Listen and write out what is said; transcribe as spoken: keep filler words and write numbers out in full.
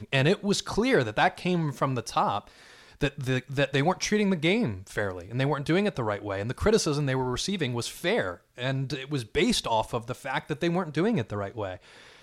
And it was clear that that came from the top, that the, that they weren't treating the game fairly and they weren't doing it the right way. And the criticism they were receiving was fair. And it was based off of the fact that they weren't doing it the right way.